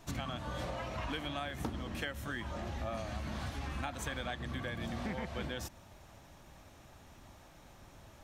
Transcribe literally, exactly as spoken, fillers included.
kind of living life, you know, carefree. Uh, not to say that I can do that anymore, but there's